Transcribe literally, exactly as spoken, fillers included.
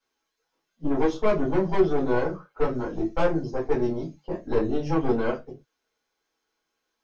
Il reçoit de nombreux honneurs comme les Palmes académiques, la Légion d'honneur, et cetera.